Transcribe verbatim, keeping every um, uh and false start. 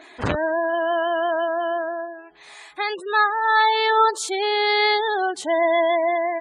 and my own children.